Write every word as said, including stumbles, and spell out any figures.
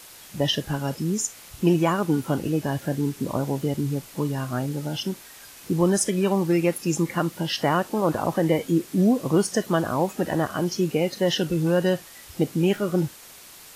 Wäscheparadies. Milliarden von illegal verdienten Euro werden hier pro Jahr reingewaschen. Die Bundesregierung will jetzt diesen Kampf verstärken und auch in der E U rüstet man auf mit einer Anti-Geldwäsche-Behörde mit mehreren